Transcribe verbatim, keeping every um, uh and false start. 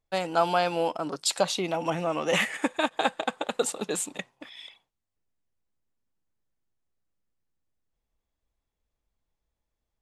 ね、名前も、あの、近しい名前なのでそうですね。